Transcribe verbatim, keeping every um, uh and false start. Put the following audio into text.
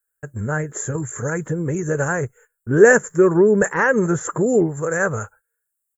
That night so frightened me that I left the room and the school forever.